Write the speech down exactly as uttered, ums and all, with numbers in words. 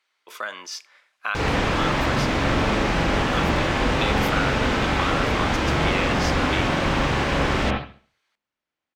friends at I've been a big fan of marathons for years. I mean,